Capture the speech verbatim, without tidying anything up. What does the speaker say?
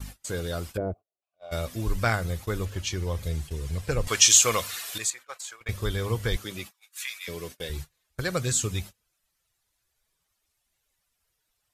realtà uh, urbane, quello che ci ruota intorno. Però poi ci sono le situazioni, quelle europee, quindi i confini europei. Parliamo adesso di